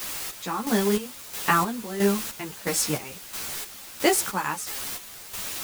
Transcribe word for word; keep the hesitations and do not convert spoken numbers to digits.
John Lilly, Alan Blue, and Chris Ye. This class